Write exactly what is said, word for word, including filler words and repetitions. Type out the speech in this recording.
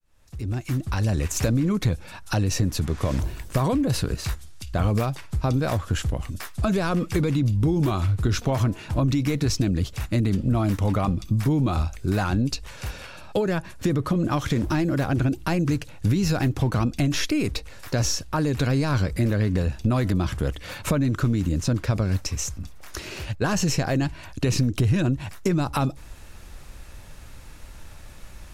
immer in allerletzter Minute alles hinzubekommen. Warum das so ist, darüber haben wir auch gesprochen. Und wir haben über die Boomer gesprochen. Um die geht es nämlich in dem neuen Programm Boomerland. Oder wir bekommen auch den ein oder anderen Einblick, wie so ein Programm entsteht, das alle drei Jahre in der Regel neu gemacht wird von den Comedians und Kabarettisten. Lars ist ja einer, dessen Gehirn immer am